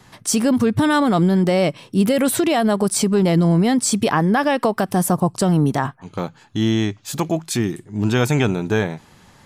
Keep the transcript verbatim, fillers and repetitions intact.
지금 불편함은 없는데 이대로 수리 안 하고 집을 내놓으면 집이 안 나갈 것 같아서 걱정입니다. 그러니까 이 수도꼭지 문제가 생겼는데